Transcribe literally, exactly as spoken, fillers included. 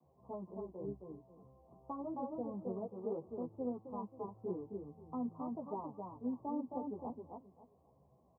Point eight eight. Follow the same direct to a circular plastic tube. On top of that, we found such an